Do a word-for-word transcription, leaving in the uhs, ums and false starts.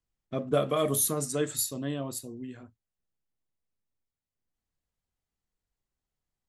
ابدا بقى ارصها ازاي في الصينيه واسويها؟